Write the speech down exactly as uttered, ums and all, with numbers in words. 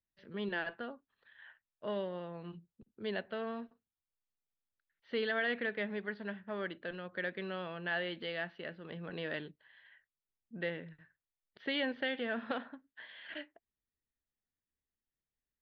Minato o Minato. Sí, la verdad que creo que es mi personaje favorito. No creo que no nadie llega así a su mismo nivel de. Sí, en serio.